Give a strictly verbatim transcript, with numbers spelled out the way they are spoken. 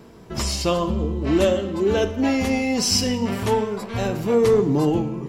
Song and let me sing forevermore.